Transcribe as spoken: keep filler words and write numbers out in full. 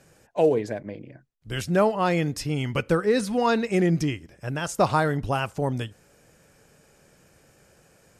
always at Mania. There's no I in team, but there is one in Indeed, and that's the hiring platform that